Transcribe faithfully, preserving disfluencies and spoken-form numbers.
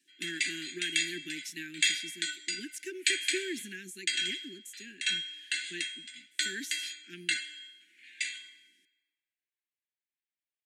are uh, riding their bikes now. And so she's like, let's come fix yours. And I was like, yeah, let's do it. And, but first, I'm...